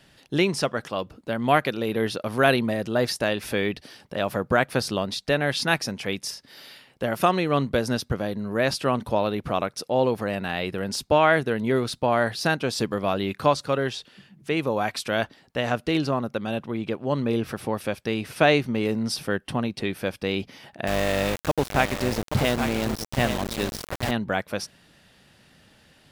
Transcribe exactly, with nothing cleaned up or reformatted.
Lean Supper Club, they're market leaders of ready-made lifestyle food. They offer breakfast, lunch, dinner, snacks and treats. They're a family-run business providing restaurant-quality products all over N I. They're in Spar, they're in Eurospar, Centra SuperValu, Cost Cutters, Vivo Extra. They have deals on at the minute where you get one meal for four fifty, five mains for twenty-two fifty, uh, couples packages of ten mains, ten lunches, ten breakfast.